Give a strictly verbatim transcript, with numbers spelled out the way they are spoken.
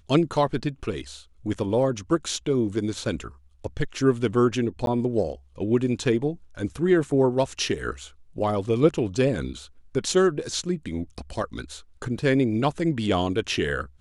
Uncarpeted place, with a large brick stove in the center, a picture of the Virgin upon the wall, a wooden table, and three or four rough chairs, while the little dens, that served as sleeping apartments, containing nothing beyond a chair,